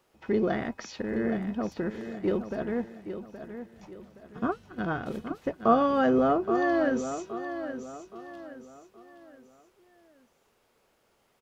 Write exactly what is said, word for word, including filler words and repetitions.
relax her and help her feel better. Feel better. Feel better. Ah, look at that. Oh, I love this.